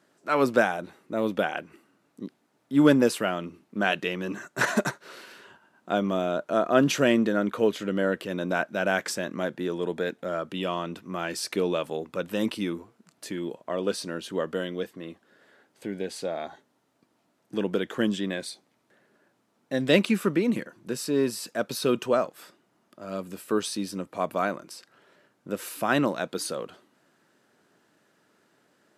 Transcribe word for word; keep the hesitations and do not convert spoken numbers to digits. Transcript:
That was bad. That was bad. You win this round, Matt Damon. I'm uh, uh, untrained and uncultured American, and that, that accent might be a little bit uh, beyond my skill level. But thank you to our listeners who are bearing with me through this uh, little bit of cringiness. And thank you for being here. This is episode twelve of the first season of Pop Violence, the final episode.